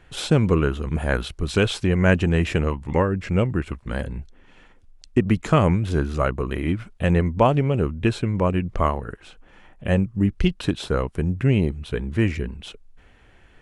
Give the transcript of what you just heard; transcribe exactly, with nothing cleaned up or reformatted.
symbolism has possessed the imagination of large numbers of men, it becomes, as I believe, an embodiment of disembodied powers, and repeats itself in dreams and visions.